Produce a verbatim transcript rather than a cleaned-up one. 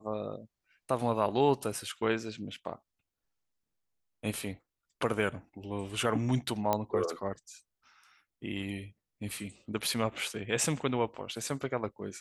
estavam a dar luta, essas coisas, mas pá, enfim, perderam. Jogaram muito mal no quarto quarto. E, enfim, ainda por cima apostei. É sempre quando eu aposto, é sempre aquela coisa.